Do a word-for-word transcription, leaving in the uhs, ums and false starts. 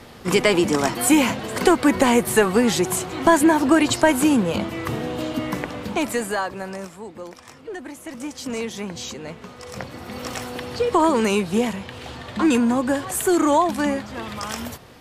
Где-то видела. Те, кто пытается выжить, познав горечь падения. Эти загнанные в угол, добросердечные женщины. Полные веры, немного суровые.